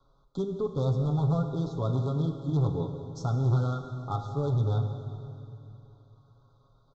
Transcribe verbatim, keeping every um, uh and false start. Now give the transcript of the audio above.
কিন্তু তেজমহলৰ এই ছোৱালীজনীৰ কি হ'ব? স্বামীহাৰা, আশ্ৰয়হীনা।